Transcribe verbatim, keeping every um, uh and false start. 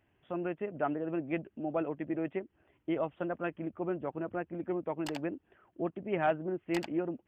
Option রয়েছে, ডান দিকে দেখবেন গেট মোবাইল ওটিপি রয়েছে। এই অপশানটা আপনারা ক্লিক করবেন। যখন আপনারা ক্লিক করবেন তখনই দেখবেন OTP has been sent your